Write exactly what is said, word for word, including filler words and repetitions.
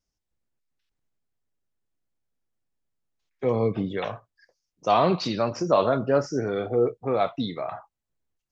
就喝啤酒啊。早上起床吃早餐比较适合喝喝阿碧吧。